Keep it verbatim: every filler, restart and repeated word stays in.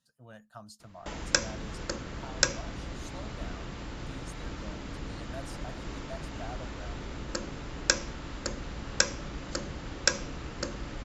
when it comes to markets, and that is how much slowdown is there going to be, and that's I think the next battleground.